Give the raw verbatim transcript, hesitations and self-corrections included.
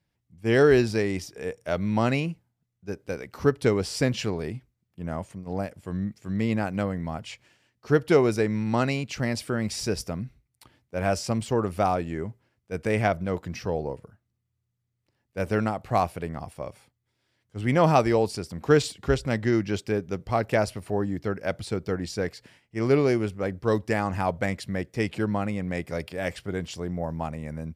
there is a, a money that, that crypto essentially, you know, from the from for me not knowing much, crypto is a money transferring system that has some sort of value that they have no control over, that they're not profiting off of. Because we know how the old system, Chris Chris Nagu just did the podcast before you, third episode thirty-six. He literally was like broke down how banks make take your money and make like exponentially more money, and then